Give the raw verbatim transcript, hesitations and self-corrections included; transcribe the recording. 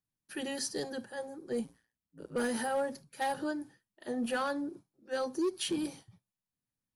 produced independently by Howard Kaplan and John Baldecchi.